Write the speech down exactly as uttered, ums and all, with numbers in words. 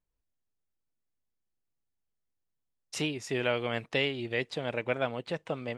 Sí, sí, lo comenté y de hecho me recuerda mucho a estos, mem-